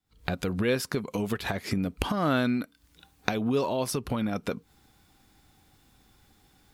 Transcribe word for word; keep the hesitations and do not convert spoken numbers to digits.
At the risk of overtaxing the pun, I will also point out that